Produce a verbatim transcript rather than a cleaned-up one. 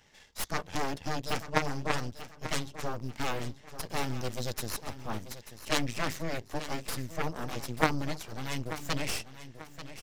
Scott Hurd, who'd left one on one against Jordan Perry to earn the visitors a point. James Jeffrey had put Oaks in front on eighty-one minutes with an angled finish.